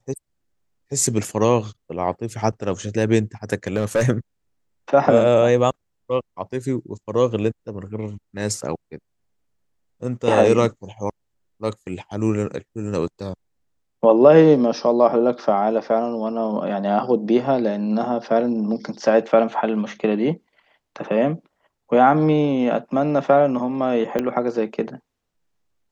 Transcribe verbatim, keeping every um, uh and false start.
تحس تحس بالفراغ العاطفي، حتى لو مش هتلاقي بنت حتى تكلمها، فاهم؟ فعلا فعلا. فيبقى عندك فراغ عاطفي والفراغ اللي انت من غير ناس او كده. انت دي ايه حقيقة. رايك في الحوار؟ رايك في الحلول الحلول اللي انا قلتها؟ والله ما شاء الله حلولك فعالة فعلا، وانا يعني هاخد بيها لانها فعلا ممكن تساعد فعلا في حل المشكلة دي. انت فاهم؟ ويا عمي اتمنى فعلا ان هما يحلوا حاجة زي كده.